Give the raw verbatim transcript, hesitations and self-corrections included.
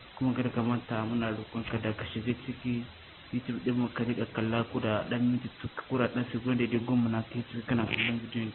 kuma kada ka manta muna roƙonka da ka shiga ciki YouTube din mu ka riƙa kalla ko da ɗan minti ko da ɗan seconde da goma na kai kana kallon bidiyon